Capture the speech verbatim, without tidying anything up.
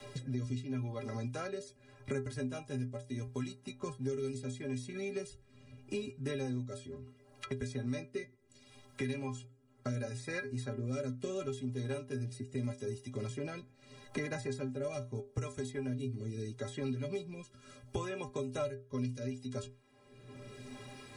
de oficinas gubernamentales, representantes de partidos políticos, de organizaciones civiles y de la educación. Especialmente queremos agradecer y saludar a todos los integrantes del Sistema Estadístico Nacional, que gracias al trabajo, profesionalismo y dedicación de los mismos, podemos contar con estadísticas